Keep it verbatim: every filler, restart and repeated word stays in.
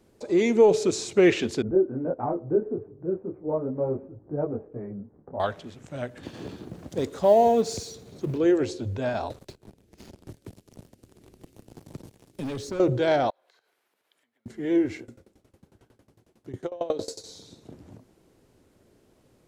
Evil suspicions, and this, and this is this is one of the most devastating parts. Is the fact they cause the believers to doubt, and they sow doubt and confusion because